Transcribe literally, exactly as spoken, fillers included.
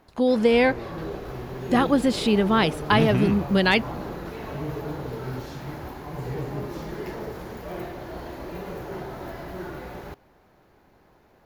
school there, that was a sheet of ice. I mm-hmm. have been, when I